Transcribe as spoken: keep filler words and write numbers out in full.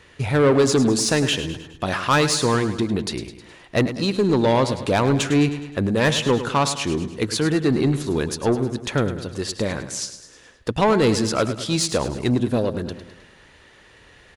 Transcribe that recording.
Heroism was sanctioned by high-soaring dignity, and even the laws of gallantry and the national costume exerted an influence over the terms of this dance. The Polonaises are the keystone in the development of